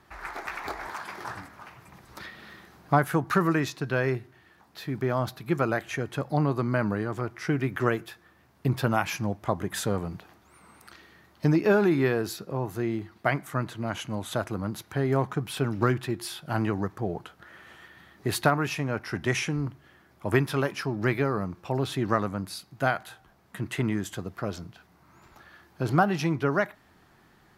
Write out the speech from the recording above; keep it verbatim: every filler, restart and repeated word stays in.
I feel privileged today to be asked to give a lecture to honour the memory of a truly great international public servant. In the early years of the Bank for International Settlements, Per Jacobsen wrote its annual report, establishing a tradition of intellectual rigour and policy relevance that continues to the present. As managing director,